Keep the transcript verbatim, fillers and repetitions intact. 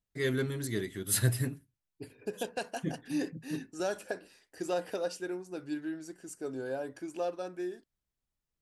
Evlenmemiz gerekiyordu zaten. Zaten kız arkadaşlarımız da birbirimizi kıskanıyor. Yani kızlardan değil.